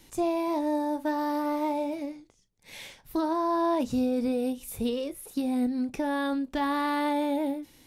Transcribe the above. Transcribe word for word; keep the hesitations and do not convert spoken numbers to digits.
Der Wald, freue dich, Häschen kommt bald.